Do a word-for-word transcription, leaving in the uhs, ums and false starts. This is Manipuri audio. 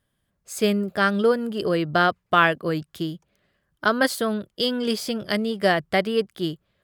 ꯁꯤꯟ ꯀꯥꯡꯂꯣꯟꯒꯤ ꯑꯣꯏꯕ ꯄꯥꯔꯛ ꯑꯣꯏꯈꯤ ꯑꯃꯁꯨꯡ ꯏꯪ ꯂꯤꯁꯤꯡ ꯑꯅꯤꯒ ꯇꯔꯦꯠꯀꯤ